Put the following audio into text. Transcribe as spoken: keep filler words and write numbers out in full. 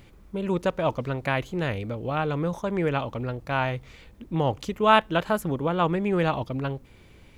ไม่รู้จะไปออกกำลังกายที่ไหนแบบว่าเราไม่ค่อยมีเวลาออกกำลังกายหมอคิดว่าแล้วถ้าสมมติว่าเราไม่มีเวลาออกกำลัง